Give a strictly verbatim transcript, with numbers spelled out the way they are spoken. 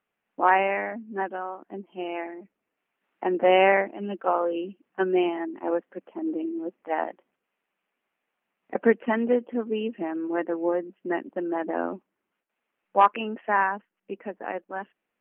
wire, metal, and hair, and there in the gully, a man I was pretending was dead. I pretended to leave him where the woods met the meadow, walking fast because I'd left